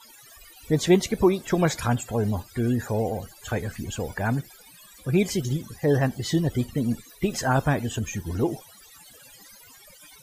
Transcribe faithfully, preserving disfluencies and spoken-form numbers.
Den svenske poet Thomas Tranströmer døde i foråret, treogfirs år gammel, og hele sit liv havde han ved siden af digtningen dels arbejdet som psykolog,